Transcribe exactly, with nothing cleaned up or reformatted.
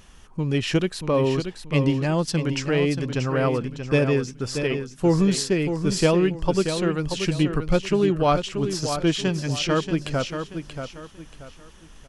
whom they should expose and denounce and betray the generality, that is, the state, for whose sake the salaried public servants should be perpetually watched with suspicion and sharply kept.